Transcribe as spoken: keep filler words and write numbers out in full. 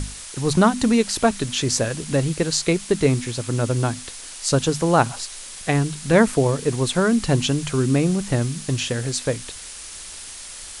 It was not to be expected, she said, that he could escape the dangers of another night, such as the last, and, therefore, it was her intention to remain with him and share his fate.